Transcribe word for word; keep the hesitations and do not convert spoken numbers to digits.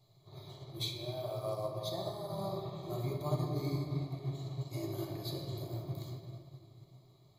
Michelle, Michelle, love you abundantly. And I just